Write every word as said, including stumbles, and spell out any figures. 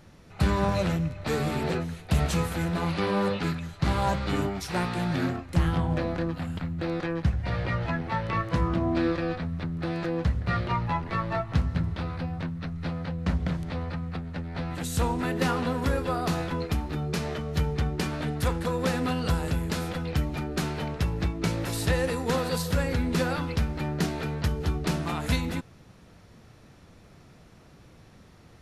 Darling, baby, can't you feel my heartbeat, heartbeat tracking you down? You sold me down the river, you took away my life. You said it was a stranger. I hate you.